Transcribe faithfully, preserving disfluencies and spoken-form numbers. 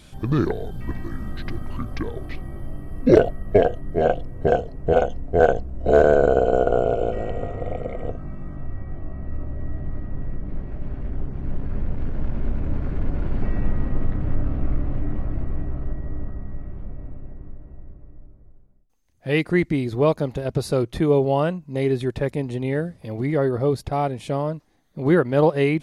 and they are middle-aged and creeped out. Hey Creepies, welcome to episode two oh one. Nate is your tech engineer, and we are your hosts, Todd and Sean, and we are middle-aged